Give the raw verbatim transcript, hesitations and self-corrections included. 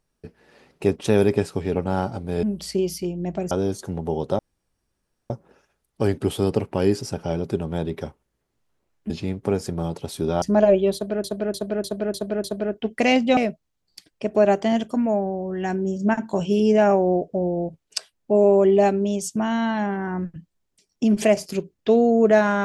Qué chévere que escogieron a, a Mm, sí, sí, me parece. ciudades como Bogotá o incluso de otros países acá de Latinoamérica. Medellín por encima de otras ciudades. Es maravilloso, pero, pero, pero, pero, pero, pero, ¿tú crees yo que, que podrá tener como la misma acogida o, o, o la misma infraestructura?